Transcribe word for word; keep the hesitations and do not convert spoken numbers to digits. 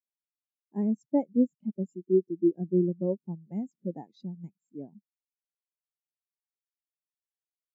I expect this capacity to be available for mass production next year.